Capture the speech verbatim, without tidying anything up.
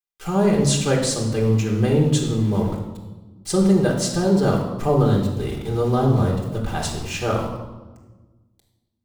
Try and strike something germane to the moment, something that stands out prominently in the limelight of the passing show.